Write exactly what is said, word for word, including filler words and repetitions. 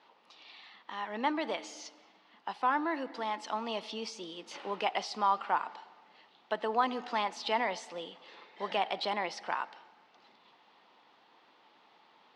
Uh, remember this. A farmer who plants only a few seeds will get a small crop, but the one who plants generously will get a generous crop.